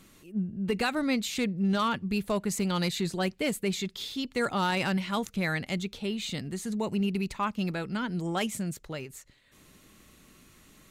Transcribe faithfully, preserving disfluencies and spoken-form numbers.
the government should not be focusing on issues like this. They should keep their eye on healthcare and education. This is what we need to be talking about, not in license plates.